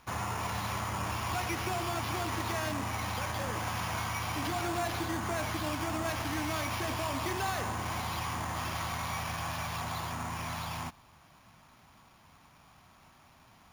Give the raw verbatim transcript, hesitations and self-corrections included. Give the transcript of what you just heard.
Thank you so much once again. Thank you. Enjoy the rest of your festival. Enjoy the rest of your night. Stay home. Good night.